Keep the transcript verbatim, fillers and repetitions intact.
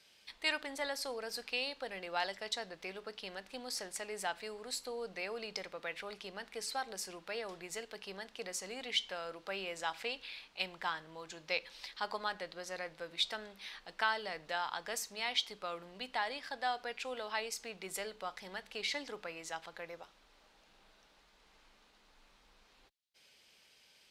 तिरुपिंजला सूरजु के पननिवालकच्या दतेलु पर कीमत की मुसलसल इजाफी उरुस्तो देव लीटर पर पेट्रोल कीमत के स्वारलस रुपये और डीजल पर कीमत की रसली रिश्त रुपये इजाफे इम्कान मौजूद है। हुकूमत दो हज़ार बीस काल द अगस्त म्याश्ती पर उड़ुंबी तारीख द पेट्रोल और हाई स्पीड डीजल पर कीमत के शल रुपये इजाफा करेगा।